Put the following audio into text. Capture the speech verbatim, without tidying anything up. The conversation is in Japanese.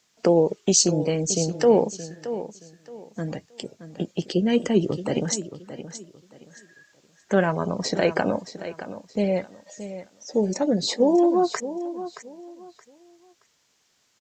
と、維新伝心と、なんだっけ、い, いけない太陽ってありました。ドラマの主題歌の。で、そう、多分小学